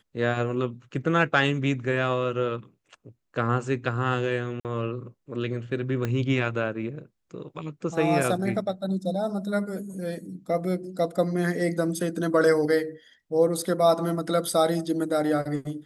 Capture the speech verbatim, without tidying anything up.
यार मतलब कितना टाइम बीत गया और कहाँ से कहाँ आ गए हम, और लेकिन फिर भी वहीं की याद आ रही है। तो बात तो सही हाँ, है समय आपकी। का पता नहीं चला मतलब ए, कब कब कब में एकदम से इतने बड़े हो गए और उसके बाद में मतलब सारी जिम्मेदारी आ गई।